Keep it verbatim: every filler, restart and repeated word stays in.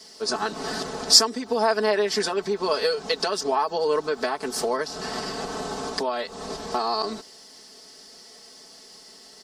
On. Some people haven't had issues. Other people, it, it does wobble a little bit back and forth. But, um...